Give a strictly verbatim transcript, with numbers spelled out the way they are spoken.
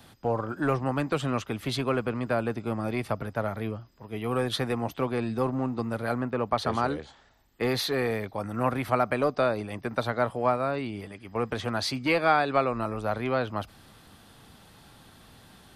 por los momentos en los que el físico le permite al Atlético de Madrid apretar arriba, porque yo creo que se demostró que el Dortmund, donde realmente lo pasa Eso mal, es, es eh, cuando no rifa la pelota y la intenta sacar jugada y el equipo le presiona. Si llega el balón a los de arriba es más...